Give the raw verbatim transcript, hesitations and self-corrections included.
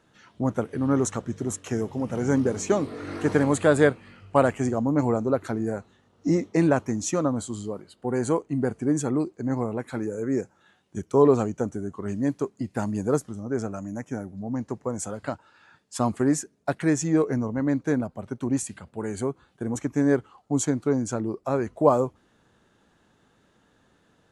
como tal, en uno de los capítulos quedó como tal esa inversión que tenemos que hacer para que sigamos mejorando la calidad y en la atención a nuestros usuarios. Por eso, invertir en salud es mejorar la calidad de vida de todos los habitantes del corregimiento y también de las personas de Salamina que en algún momento pueden estar acá. San Félix ha crecido enormemente en la parte turística, por eso tenemos que tener un centro de salud adecuado